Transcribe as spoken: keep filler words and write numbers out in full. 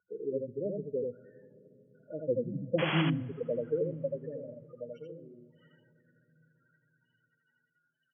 Я разбираюсь, что это большое, большое, большое.